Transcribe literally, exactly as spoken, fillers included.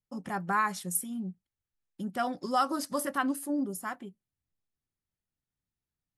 pra baixo, assim. Então, logo você tá no fundo, sabe?